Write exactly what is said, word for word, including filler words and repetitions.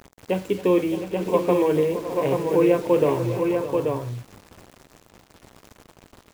yakitori, guacamole, and oyakodon. Oyakodon.